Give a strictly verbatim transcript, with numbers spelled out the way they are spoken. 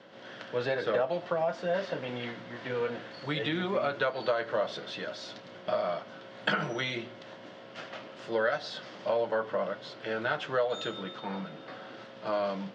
Was it a so, double process? I mean, you, you're doing... We do a double dye process, yes. Uh, we fluoresce all of our products, and that's relatively common. Um,